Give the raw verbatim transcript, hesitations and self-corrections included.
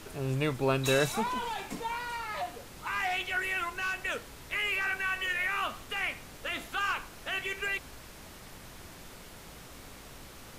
And his new blender. Oh my God! I hate your real Mountain Dew. Any kind of Mountain Dew, they all stink. They suck. And if you drink.